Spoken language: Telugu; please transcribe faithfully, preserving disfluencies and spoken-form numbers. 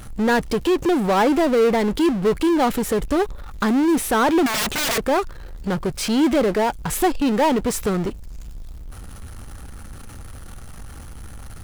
నా టికెట్ను వాయిదా వేయడానికి బుకింగ్ ఆఫీసర్తో అన్నిసార్లు మాట్లాడాక నాకు చీదరగా, అసహ్యంగా అనిపిస్తోంది.